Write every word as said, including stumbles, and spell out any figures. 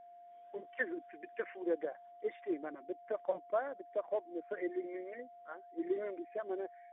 bitta furada eshiting, mana bitta qopqa bitta qop desa ellik ming, ellik ming desa mana